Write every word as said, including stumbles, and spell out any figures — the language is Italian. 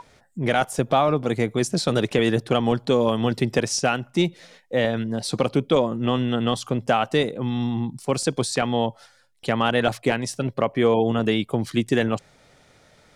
Grazie Paolo, perché queste sono delle chiavi di lettura molto, molto interessanti, ehm, soprattutto non, non scontate. Um, forse possiamo chiamare l'Afghanistan proprio uno dei conflitti del nostro